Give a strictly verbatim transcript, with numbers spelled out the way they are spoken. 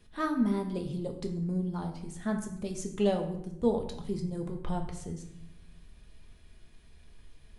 How manly he looked in the moonlight, his handsome face aglow with the thought of his noble purposes.